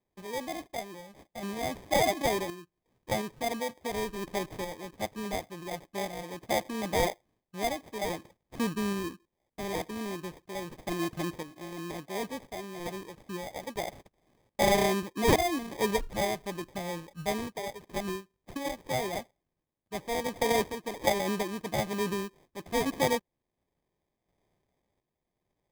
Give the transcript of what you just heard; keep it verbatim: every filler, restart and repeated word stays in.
a little bit offended, and then instead of dating, then instead of the Twitters and takes it, they're testing the bet to the Twitter, they're testing the bet that it's right to be, and I think I'm going to display some attention, and my gorgeous friend Maddie is here at the desk, and not only is it powerful because Benita is coming to Australia, the furthest relationship island that you could possibly be, the translator